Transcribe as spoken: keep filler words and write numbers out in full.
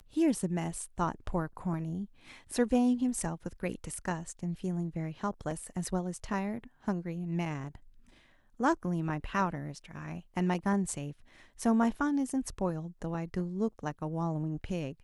"Here's a mess," thought poor Corny, surveying himself with great disgust and feeling very helpless, as well as tired, hungry, and mad. "Luckily my powder is dry and my gun safe, so my fun isn't spoiled, though I do look like a wallowing pig.